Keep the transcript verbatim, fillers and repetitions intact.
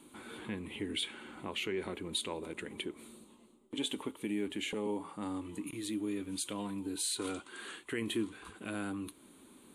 And here's, I'll show you how to install that drain tube. Just a quick video to show um, the easy way of installing this uh, drain tube. Um,